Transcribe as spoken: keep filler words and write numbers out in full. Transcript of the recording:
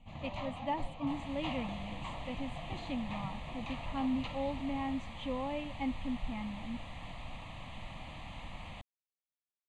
It was thus in his later years that his fishing rod had become the old man's joy and companion.